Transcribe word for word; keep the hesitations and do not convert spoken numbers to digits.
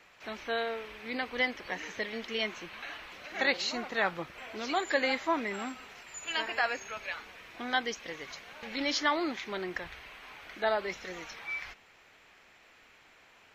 Sau să vină curentul ca să servim clienții. Trec și întreabă. Normal că le e foame, nu? Până la cât aveți program? Până la doisprezece. Vine și la unu și mănâncă. De la doisprezece.